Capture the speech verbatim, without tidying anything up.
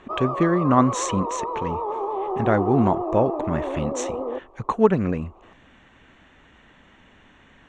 to very nonsensically, and I will not balk my fancy accordingly.